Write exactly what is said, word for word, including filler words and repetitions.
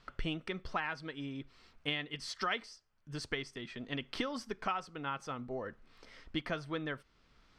pink and plasma-y, and it strikes the space station, and it kills the cosmonauts on board, because when they're